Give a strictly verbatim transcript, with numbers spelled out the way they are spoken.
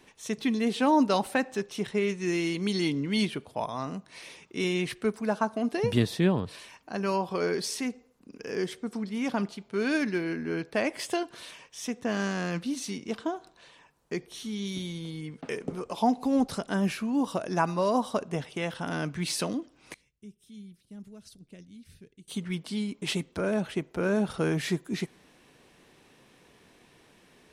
C'est une légende, en fait, tirée des Mille et une nuits, je crois. Hein. Et je peux vous la raconter ? Bien sûr. Alors, euh, c'est, euh, je peux vous lire un petit peu le, le texte. C'est un vizir euh, qui euh, rencontre un jour la mort derrière un buisson et qui vient voir son calife et qui lui dit « J'ai peur, j'ai peur, euh, j'ai... j'ai